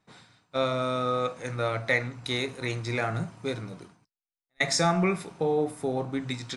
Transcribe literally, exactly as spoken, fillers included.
എന്താ ten K റേഞ്ചിലാണ് വരുന്നത്. Example of four bit digital